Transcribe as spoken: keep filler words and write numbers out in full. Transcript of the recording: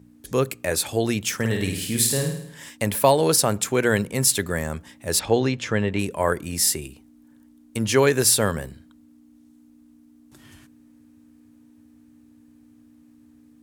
Facebook as Holy Trinity Houston, and follow us on Twitter and Instagram as Holy Trinity R E C. Enjoy the sermon.